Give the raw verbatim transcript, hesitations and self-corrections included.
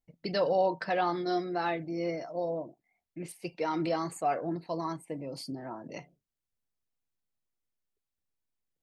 Bir de o karanlığın verdiği o mistik bir ambiyans var. Onu falan seviyorsun herhalde.